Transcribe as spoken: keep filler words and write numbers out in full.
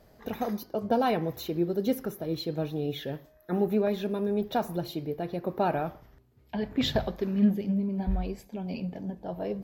trochę oddalają od siebie, bo to dziecko staje się ważniejsze. A mówiłaś, że mamy mieć czas dla siebie, tak, jako para. Ale piszę o tym między innymi na mojej stronie internetowej.